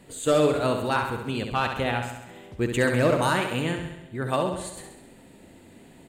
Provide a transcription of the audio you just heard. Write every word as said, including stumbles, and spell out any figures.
episode of Laugh With Me, a podcast with Jeremy Odom. I am your host.